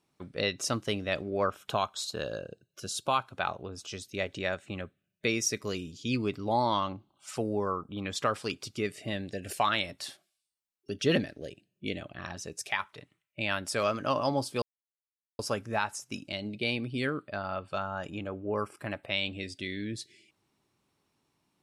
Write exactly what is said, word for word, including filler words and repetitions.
It's something that Worf talks to, to Spock about, was just the idea of, you know, basically he would long for, you know, Starfleet to give him the Defiant legitimately, you know, as its captain. And so I mean, it almost feels like that's the end game here of, uh, you know, Worf kind of paying his dues